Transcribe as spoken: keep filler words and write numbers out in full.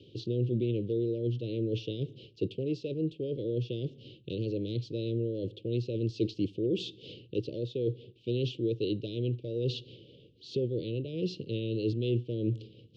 It's known for being a very large diameter shaft. It's a twenty-seven twelve arrow shaft and has a max diameter of twenty-seven sixty force. It's also finished with a diamond polish silver anodized and is made from